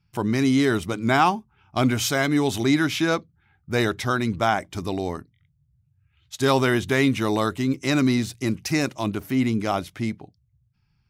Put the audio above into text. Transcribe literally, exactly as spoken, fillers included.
for many years, but now, under Samuel's leadership, they are turning back to the Lord. Still, there is danger lurking, enemies intent on defeating God's people.